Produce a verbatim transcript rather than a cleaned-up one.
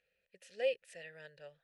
"It's late," said Arundel.